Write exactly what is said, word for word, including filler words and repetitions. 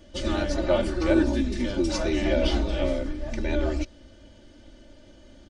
That's the Godfrey Jenner didn't he lose the uh, uh, commander in